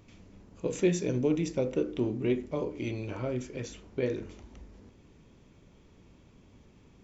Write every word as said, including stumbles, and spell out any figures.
her face and body started to break out in hives as well